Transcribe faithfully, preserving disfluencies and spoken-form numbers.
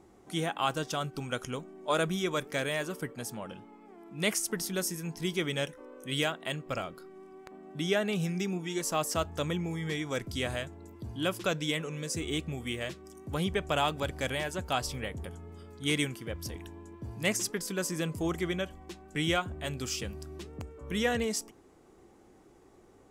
कि है आधा चांद तुम रख लो, और अभी ये वर्क कर रहे हैं as a fitness model. Next Splitsvilla season three के विनर रिया एंड पराग। रिया ने हिंदी मूवी के साथ साथ तमिल मूवी में भी वर्क किया है। लव का दी एंड उनमें से एक मूवी है। वहीं पे पराग वर्क कर रहे हैं एज अ कास्टिंग डायरेक्टर। ये रही उनकी website. Next Splitsvilla season four के विनर प्रिया एंड दुष्यंत। प्रिया ने